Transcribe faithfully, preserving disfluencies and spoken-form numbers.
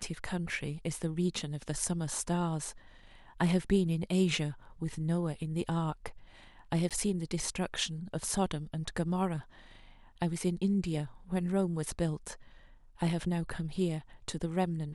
native country is the region of the summer stars. I have been in Asia with Noah in the ark. I have seen the destruction of Sodom and Gomorrah. I was in India when Rome was built. I have now come here to the remnant